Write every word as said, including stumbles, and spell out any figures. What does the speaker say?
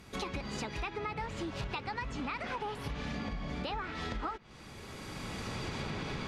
局食卓魔導士高町長葉です。では本